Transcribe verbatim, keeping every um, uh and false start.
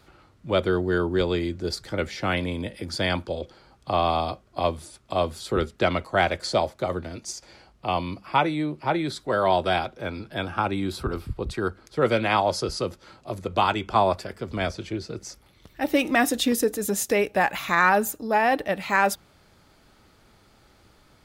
whether we're really this kind of shining example uh, of of sort of democratic self-governance. Um, how do you how do you square all that, and, and how do you sort of what's your sort of analysis of, of the body politic of Massachusetts? I think Massachusetts is a state that has led. It has